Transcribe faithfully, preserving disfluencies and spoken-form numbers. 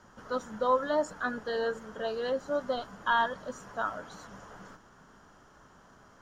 Los dobles antes del regreso de All Stars.